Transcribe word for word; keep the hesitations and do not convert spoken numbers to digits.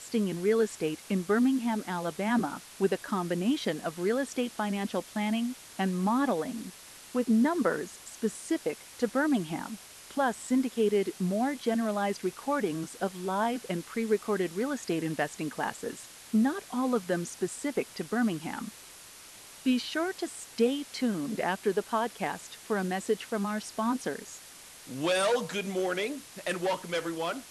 investing in real estate in Birmingham, Alabama, with a combination of real estate financial planning and modeling, with numbers specific to Birmingham, plus syndicated, more generalized recordings of live and pre-recorded real estate investing classes, not all of them specific to Birmingham. Be sure to stay tuned after the podcast for a message from our sponsors. Well, good morning and welcome everyone.